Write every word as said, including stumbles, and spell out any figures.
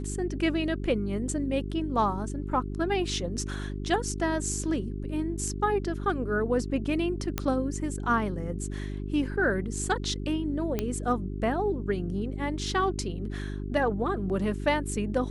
thoughts and giving opinions and making laws and proclamations, just as sleep, in spite of hunger, was beginning to close his eyelids, he heard such a noise of bell ringing and shouting that one would have fancied the